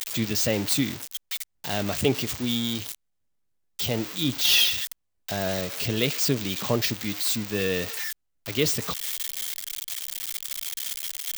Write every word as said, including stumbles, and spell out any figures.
do the same too. Um, I think if we can each uh, collectively contribute to the, I guess, the